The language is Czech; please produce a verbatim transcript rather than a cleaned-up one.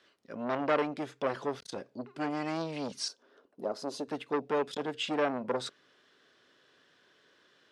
mandarinky v plechovce, úplně nejvíc. Já jsem si teď koupil předevčírem brosk